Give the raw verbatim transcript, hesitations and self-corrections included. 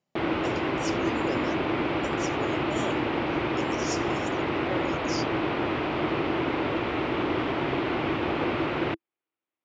Three women and three men in a smooth performance.